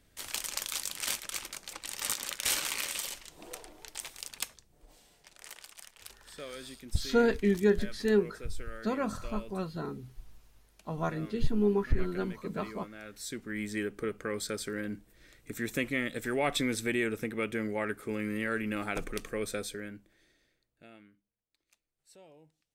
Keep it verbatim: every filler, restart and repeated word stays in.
Сы үгердіксен дұрық хақлазан. Аваринте шама машиналам худахва. It's super easy to put a processor in. If you're thinking, if you're watching this video to think about doing water cooling, then you already know how to put a processor in. Um, so